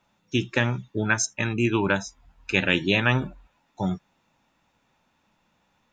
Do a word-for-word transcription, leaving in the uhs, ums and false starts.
practican unas hendiduras que rellenan con